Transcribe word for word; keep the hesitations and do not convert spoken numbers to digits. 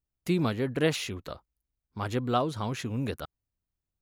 ती म्हाजे ड्रॅस शिंवता, म्हाजे ब्लावज हांव शिंवून घेतां.